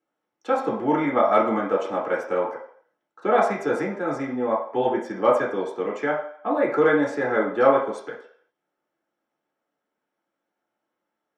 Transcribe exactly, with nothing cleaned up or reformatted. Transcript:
Často búrlivá argumentačná prestrelka, ktorá síce zintenzívnila v polovici dvadsiateho storočia, ale jej korene siahajú ďaleko späť.